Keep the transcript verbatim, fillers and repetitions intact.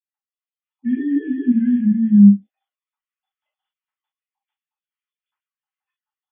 うんうんうんうん。